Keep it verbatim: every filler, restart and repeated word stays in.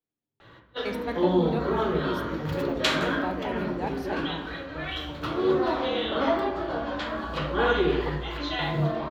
Es tracta d'un lloc turístic, però també pot tenir llocs salvatges.